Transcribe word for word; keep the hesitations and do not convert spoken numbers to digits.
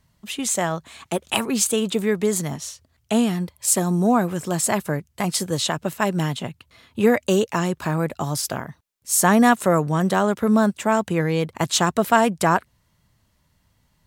helps you sell at every stage of your business and sell more with less effort thanks to the Shopify magic. Your A I-powered all-star. Sign up for a one dollar per month trial period at Shopify dot com.